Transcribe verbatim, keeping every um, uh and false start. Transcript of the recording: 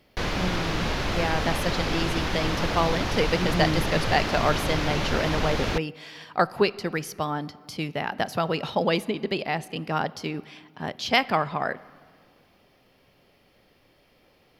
Mm, yeah, that's such an easy thing to fall into because that just goes back to our sin nature and the way that we are quick to respond to that. That's why we always need to be asking God to uh, check our heart.